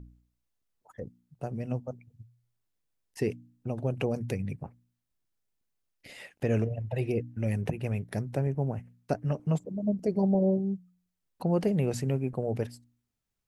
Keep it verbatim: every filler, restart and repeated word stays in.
Sí, también lo encuentro, sí, lo encuentro buen técnico. Pero Luis Enrique, Luis Enrique me encanta a mí como es. Ta- No, no solamente como, como técnico, sino que como persona.